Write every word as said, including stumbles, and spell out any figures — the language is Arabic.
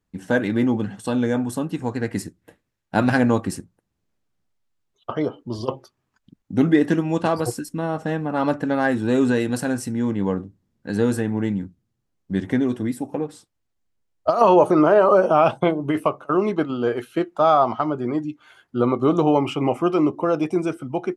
الفرق بينه وبين الحصان اللي جنبه سنتي، فهو كده كسب. اهم حاجه ان هو كسب. صحيح بالظبط. دول بيقتلوا المتعه، بس بالظبط. اسمها فاهم، انا عملت اللي انا عايزه، زيه زي مثلا سيميوني برضه، زيه زي مورينيو، بيركنوا الاتوبيس وخلاص. اه هو في النهايه آه، بيفكروني بالإفيه بتاع محمد هنيدي لما بيقول له هو مش المفروض ان الكرة دي تنزل في البوكت.